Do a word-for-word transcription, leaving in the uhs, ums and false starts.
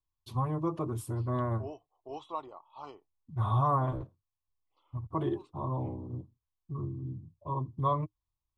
一番良かったですよね。お、オーストラリア。はい。はい。やっぱり、オース、あうん。の、うん、あの、南